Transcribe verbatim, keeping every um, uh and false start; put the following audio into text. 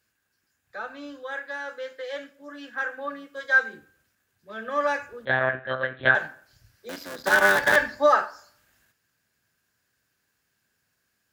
Kami warga B T N Puri Harmoni Tojabi menolak ujaran kebencian, isu sara dan hoaks.